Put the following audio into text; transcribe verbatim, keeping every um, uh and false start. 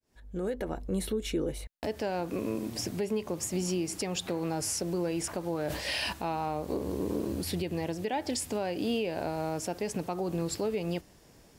Но этого не случилось. Это возникло в связи с тем, что у нас было исковое судебное разбирательство и, соответственно, погодные условия не